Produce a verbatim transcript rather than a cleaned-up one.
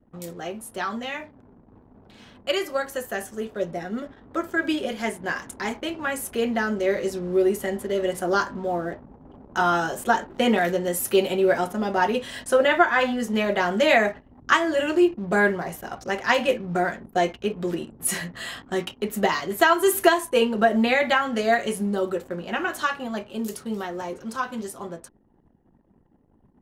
on your legs down there. It has worked successfully for them, but for me it has not. I think my skin down there is really sensitive, and it's a lot more uh it's a lot thinner than the skin anywhere else on my body. So whenever I use Nair down there, I literally burn myself. Like, I get burned, like it bleeds. Like, it's bad. It sounds disgusting, but Nair down there is no good for me. And I'm not talking like in between my legs, I'm talking just on the top.